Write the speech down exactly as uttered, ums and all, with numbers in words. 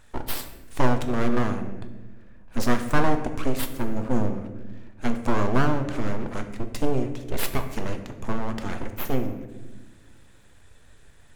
filled my mind as I followed the priest from the room, and for a long time I continued to speculate upon what I had seen.